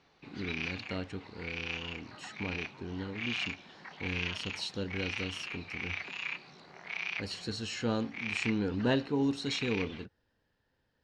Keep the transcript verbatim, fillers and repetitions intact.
ürünler daha çok e, düşük maliyetli ürünler olduğu için e, satışlar biraz daha sıkıntılı. Açıkçası şu an düşünmüyorum. Belki olursa şey olabilir.